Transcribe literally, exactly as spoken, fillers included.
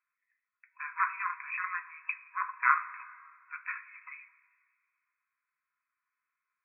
variante chamanique ardente de persister.